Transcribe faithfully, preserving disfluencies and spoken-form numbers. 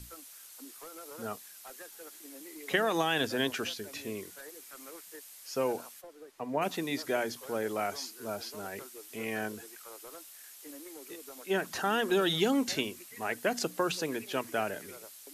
No. Carolina's an interesting team. So I'm watching these guys play last last night, and you know, time they're a young team, Mike. That's the first thing that jumped out at me.